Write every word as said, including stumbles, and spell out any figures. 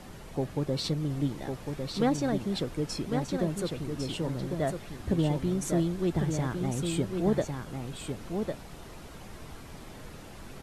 活泼的生命力呢？我们要先来听一首歌曲，那这段作品也是我们的特别来宾苏英为大家来选播的。